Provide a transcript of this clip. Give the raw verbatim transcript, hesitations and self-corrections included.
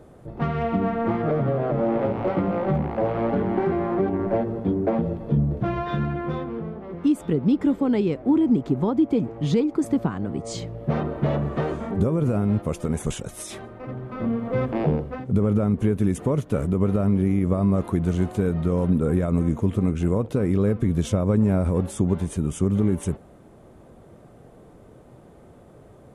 Ispred mikrofona je urednik i voditelj Željko Stefanović. Dobar dan, poštovani slušalci. Dobar dan, prijatelji sporta. Dobar dan i vama koji držite do javnog i kulturnog života i lepih dešavanja od Subotice do Surdulice.